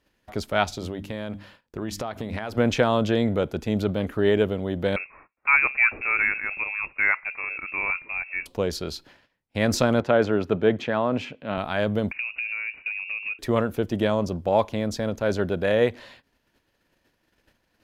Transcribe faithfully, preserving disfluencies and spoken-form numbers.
as fast as we can. The restocking has been challenging, but the teams have been creative and we've been places. Hand sanitizer is the big challenge. Uh, I have been two hundred fifty gallons of bulk hand sanitizer today.